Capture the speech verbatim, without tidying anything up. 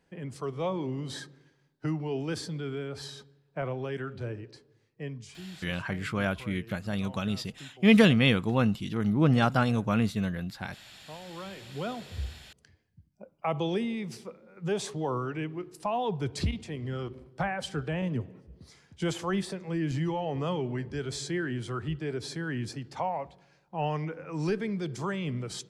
And for those who will listen to this at a later date,人还是说要去转向一个管理型？因为这里面有个问题，就是如果你要当一个管理型的人才。All right. Well, I believe this word it followed the teaching of Pastor Daniel. Just recently, as you all know, we did a series, or he did a series. He taught on living the dream, the